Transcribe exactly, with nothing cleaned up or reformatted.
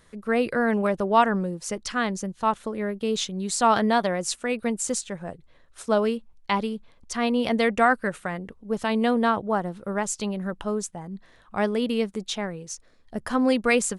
a gray urn where the water moves at times in thoughtful irrigation. You saw another as fragrant sisterhood, Floey, Addie, Tiny, and their darker friend, with I know not what of arresting in her pose then, Our Lady of the Cherries, a comely brace of